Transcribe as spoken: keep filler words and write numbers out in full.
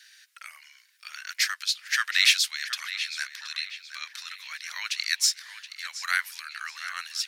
um, a, trepid- trepidatious way of talking in that politi- uh, political ideology. It's, you know, what I've learned early on is